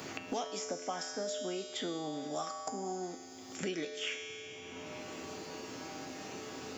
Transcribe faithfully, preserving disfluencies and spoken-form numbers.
What is the fastest way to Waku Village?